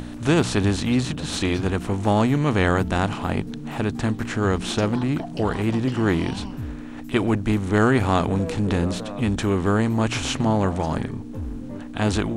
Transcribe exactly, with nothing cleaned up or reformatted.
This, it is easy to see that if a volume of air at that height had a temperature of seventy or eighty degrees, it would be very hot when condensed into a very much smaller volume, as it